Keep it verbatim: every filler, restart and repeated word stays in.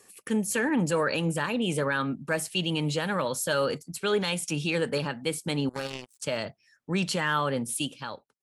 concerns or anxieties around breastfeeding in general. So it's, it's really nice to hear that they have this many ways to reach out and seek help.